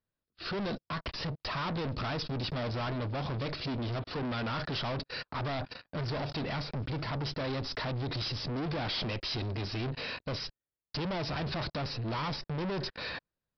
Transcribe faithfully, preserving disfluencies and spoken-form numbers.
für einen akzeptablen Preis, würde ich mal sagen, eine Woche wegfliegen. Ich habe vorhin mal nachgeschaut, aber so auf den ersten Blick habe ich da jetzt kein wirkliches Mega-Schnäppchen gesehen. Das Thema ist einfach, dass Last Minute